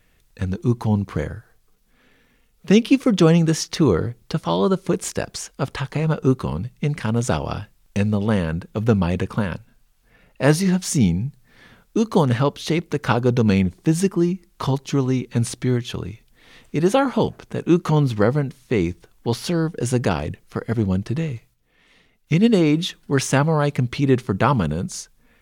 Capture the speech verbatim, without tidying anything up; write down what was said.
and the Ukon prayer. Thank you for joining this tour to follow the footsteps of Takayama Ukon in Kanazawa and the land of the Maeda clan. As you have seen, Ukon helped shape the Kaga domain physically, culturally, and spiritually. It is our hope that Ukon's reverent faith will serve as a guide for everyone today. In an age where samurai competed for dominance,